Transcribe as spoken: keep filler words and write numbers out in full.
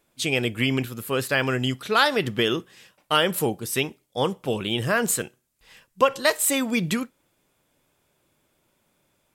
reaching an agreement for the first time on a new climate bill, I'm focusing on Pauline Hanson. But let's say we do